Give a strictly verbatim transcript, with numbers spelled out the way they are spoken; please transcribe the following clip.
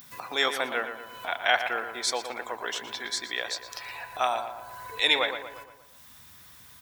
Leo Fender uh, after he sold Fender Corporation to C B S. Uh, anyway.